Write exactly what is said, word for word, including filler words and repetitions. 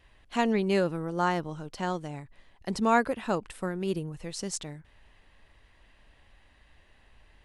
Henry knew of a reliable hotel there, and Margaret hoped for a meeting with her sister.